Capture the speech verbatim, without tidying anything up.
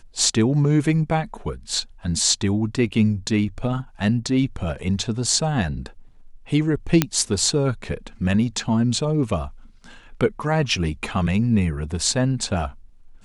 still moving backwards and still digging deeper and deeper into the sand. He repeats the circuit many times over, but gradually coming nearer the centre.